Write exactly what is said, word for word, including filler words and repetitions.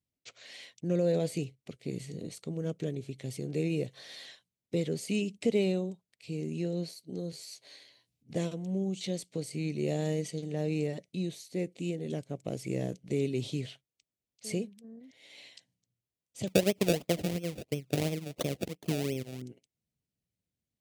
No lo veo así, porque es, es como una planificación de vida, pero sí creo que Dios nos da muchas posibilidades en la vida y usted tiene la capacidad de elegir, ¿sí? Ujú. ¿Se acuerda que la vez pasada le comentaba el muchacho que